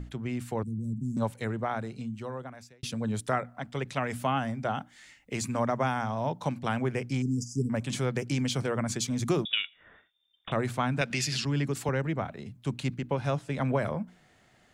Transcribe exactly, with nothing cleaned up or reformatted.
to be for the well-being of everybody in your organization. When you start actually clarifying that it's not about complying with the image, making sure that the image of the organization is good. Clarifying that this is really good for everybody to keep people healthy and well.